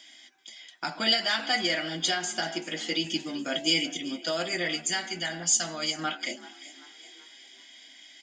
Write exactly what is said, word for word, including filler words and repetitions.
A quella data gli erano già stati preferiti bombardieri trimotori realizzati dalla Savoia Marquette.